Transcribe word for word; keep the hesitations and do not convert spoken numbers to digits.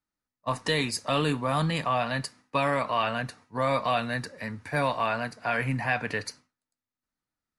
Of these, only Walney Island, Barrow Island, Roe Island and Pearl Island are inhabited.